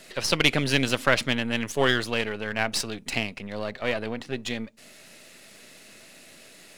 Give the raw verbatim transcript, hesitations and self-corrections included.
if somebody comes in as a freshman and then four years later they're an absolute tank, and you're like, oh yeah, they went to the gym